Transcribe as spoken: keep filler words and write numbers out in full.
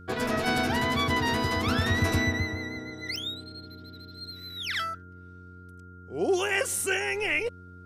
We're singing